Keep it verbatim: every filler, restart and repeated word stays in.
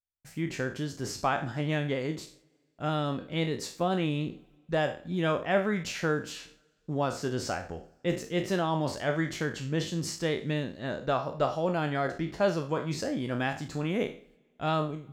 a few churches despite my young age. Um, and it's funny that, you know, every church wants to disciple. It's it's in almost every church mission statement, uh, the the whole nine yards, because of what you say, you know, Matthew twenty-eight. Um,